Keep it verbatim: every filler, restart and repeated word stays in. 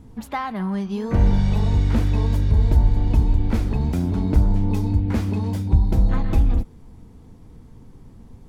I'm starting with you.